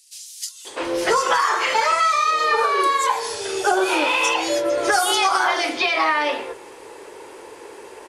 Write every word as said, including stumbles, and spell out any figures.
Come back! The Water Jedi!